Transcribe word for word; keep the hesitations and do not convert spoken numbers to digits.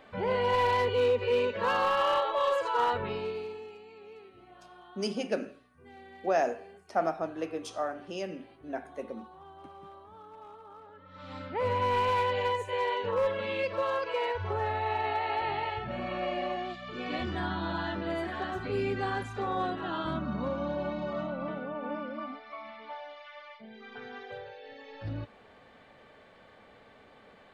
Ní hiigim. Well, tá ma chun ligint ar an haon nach digim. Eres el único que puede llenar nuestras vidas con amor.